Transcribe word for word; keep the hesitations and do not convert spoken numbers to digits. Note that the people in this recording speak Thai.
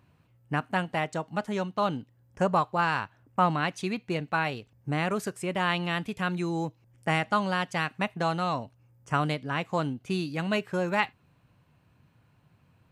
นับตั้งแต่จบมัธยมต้นเธอบอกว่าเป้าหมายชีวิตเปลี่ยนไปแม้รู้สึกเสียดายงานที่ทำอยู่แต่ต้องลาจากแมคโดนัลด์ชาวเน็ตหลายคนที่ยังไม่เคยแวะ